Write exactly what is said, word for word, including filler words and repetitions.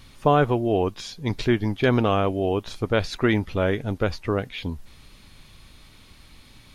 Five awards, including Gemini Awards for Best Screenplay and Best Direction.